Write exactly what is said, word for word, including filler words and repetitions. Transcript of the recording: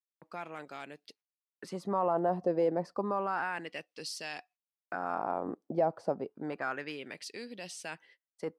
Karlankaan nyt, siis me ollaan nähty viimeksi, kun me ollaan äänitetty se ää, jakso, mikä oli viimeksi yhdessä. Sitten